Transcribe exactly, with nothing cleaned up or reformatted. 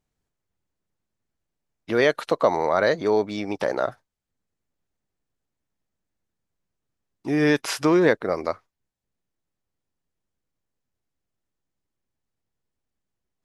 予約とかもあれ曜日みたいな。えー、都度予約なんだ。